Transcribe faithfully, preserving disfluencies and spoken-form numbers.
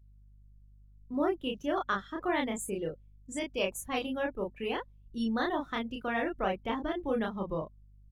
মই কেতিয়াও আশা কৰা নাছিলো যে টেক্স ফাইলিঙৰ প্ৰক্ৰিয়া ইমান অশান্তিকৰ আৰু প্ৰত্যাহ্বানপূৰ্ণ হ'ব।